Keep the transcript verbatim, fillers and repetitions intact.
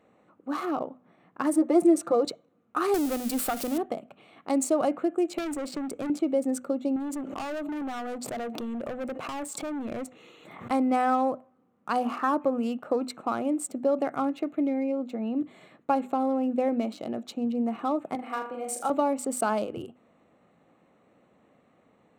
wow, as a business coach, I am going to do fucking epic. And so I quickly transitioned into business coaching using all of my knowledge that I've gained over the past ten years. And now I happily coach clients to build their entrepreneurial dream by following their mission of changing the health and happiness of our society.